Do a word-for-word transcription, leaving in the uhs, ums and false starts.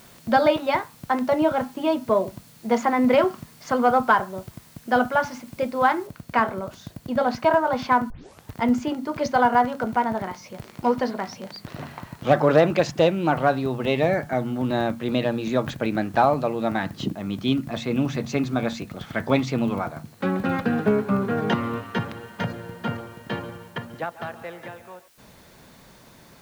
d'Alella, Antonio García i Pou, de Sant Andreu, Salvador Pardo, de la plaça Tetuán, Carlos, i de l'esquerra de l'Eixample, en Cinto, que és de la ràdio Campana de Gràcia. Moltes gràcies. Recordem que estem a Ràdio Obrera amb una primera emissió experimental de l'u de maig, emitint a cent u coma set-cents megacicles, freqüència modulada.